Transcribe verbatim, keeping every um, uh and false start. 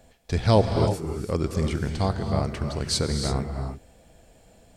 to help with other things you're going to talk about in terms of like setting bound